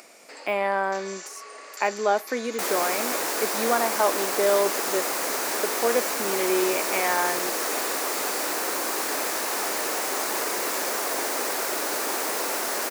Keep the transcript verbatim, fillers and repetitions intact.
and I'd love for you to join if you want to help me build this supportive community and